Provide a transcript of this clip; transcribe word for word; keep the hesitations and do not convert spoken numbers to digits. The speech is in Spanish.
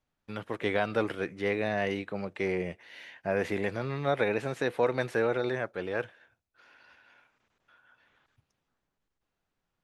No es porque Gandalf re- llega ahí como que a decirles, no, no, no, regrésense, fórmense, órale, a pelear.